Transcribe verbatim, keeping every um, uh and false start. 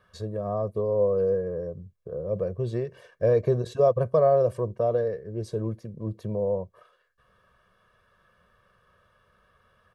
segnato, e, eh, vabbè, così, eh, che si doveva preparare ad affrontare invece l'ulti- l'ultimo.